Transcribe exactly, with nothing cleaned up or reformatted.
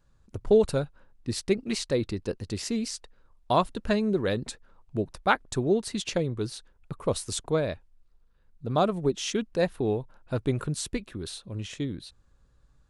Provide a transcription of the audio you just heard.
The porter distinctly stated that the deceased, after paying the rent, walked back towards his chambers across the square, the mud of which should therefore have been conspicuous on his shoes.